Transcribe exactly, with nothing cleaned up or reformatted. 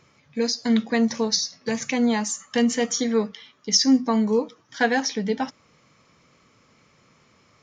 Los Encuentros, Las Cañas, Pensativo et Zumpango traversent le département.